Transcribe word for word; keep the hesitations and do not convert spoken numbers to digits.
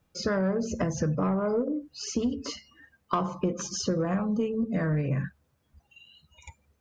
serves as a borough seat of its surrounding area.